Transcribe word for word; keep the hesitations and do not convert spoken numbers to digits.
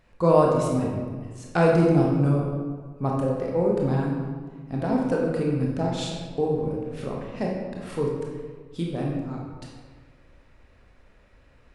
God is my witness. I did not know, muttered the old man, and after looking Natasha over from head to foot, he went out.